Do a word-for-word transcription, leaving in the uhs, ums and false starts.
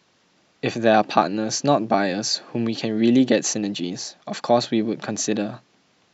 if there are partners not buyers whom we can really get synergies of course we would consider